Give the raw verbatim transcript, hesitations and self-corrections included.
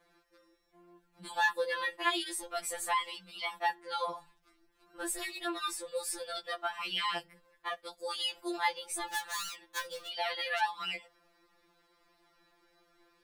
Dumako naman tayo sa pagsasanay bilang tatlo. Basahin ang mga sumusunod na pahayag at tukuyin kung aling samahan ang inilalarawan.